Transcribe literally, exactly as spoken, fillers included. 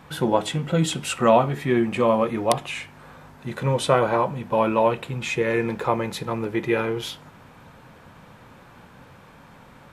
Thanks for watching. Please subscribe if you enjoy what you watch. You can also help me by liking, sharing and commenting on the videos.